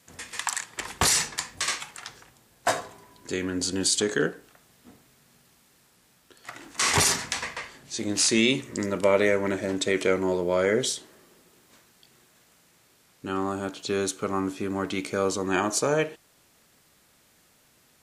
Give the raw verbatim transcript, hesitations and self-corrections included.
Damon's new sticker. As you can see, in the body I went ahead and taped down all the wires. Now all I have to do is put on a few more decals on the outside.